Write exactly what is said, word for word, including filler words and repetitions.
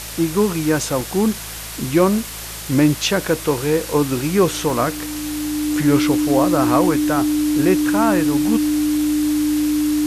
Igor giazaukun Jon Mentxakatorre Odriozolak filosofoa da hau eta letra edo gut